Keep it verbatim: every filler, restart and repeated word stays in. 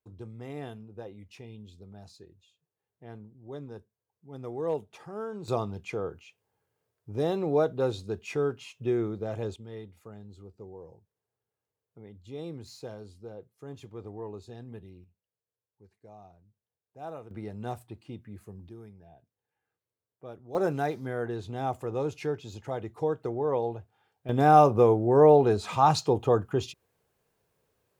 demand that you change the message. And when the when the world turns on the church, then what does the church do that has made friends with the world? I mean, James says that friendship with the world is enmity with God. That ought to be enough to keep you from doing that. But what a nightmare it is now for those churches that try to court the world, and now the world is hostile toward Christianity.